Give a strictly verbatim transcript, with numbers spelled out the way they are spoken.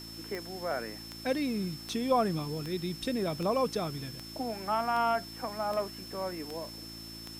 ခေဘူးပါတယ်အဲ့ဒီချေးရွာနေမှာပေါ့လေဒီဖြစ်နေတာဘယ်လောက်လောက်ကြာပြီလဲဗျကိုငါးလခြောက်လလောက်ရှိတော့ပြီပေါ့